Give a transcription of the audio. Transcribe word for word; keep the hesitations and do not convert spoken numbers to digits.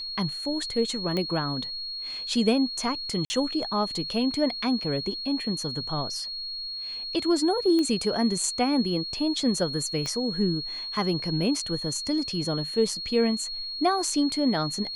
and forced her to run aground. She then tacked and shortly after came to an anchor at the entrance of the pass. It was not easy to understand the intentions of this vessel who, having commenced with hostilities on her first appearance, now seemed to announce an